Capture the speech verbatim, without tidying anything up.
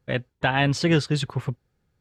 at der er en sikkerhedsrisiko for